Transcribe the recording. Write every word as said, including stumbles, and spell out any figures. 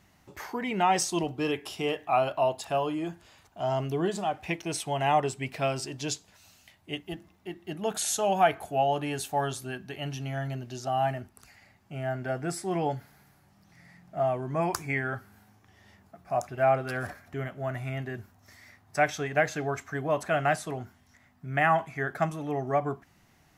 Pretty nice little bit of kit, I, I'll tell you. Um, the reason I picked this one out is because it just it it, it, it looks so high quality as far as the, the engineering and the design, and and uh, this little uh, remote here, I popped it out of there doing it one-handed. It's actually it actually works pretty well. It's got a nice little mount here. It comes with a little rubber